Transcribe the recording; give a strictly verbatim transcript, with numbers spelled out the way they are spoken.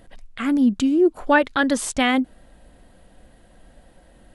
Annie, do you quite understand?